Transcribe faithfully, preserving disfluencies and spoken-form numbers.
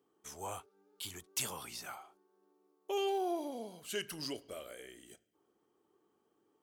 voix qui le terrorisa. « Oh, c'est toujours pareil.